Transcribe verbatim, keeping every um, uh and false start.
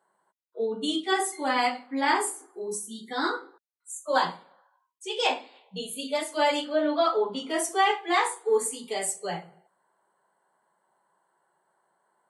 O D का square plus O C का square, ठीक है। D C का स्क्वायर इक्वल होगा O D का स्क्वायर प्लस O C का स्क्वायर।